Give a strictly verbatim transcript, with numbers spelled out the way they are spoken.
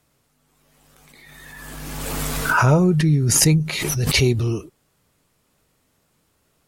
How do you think the table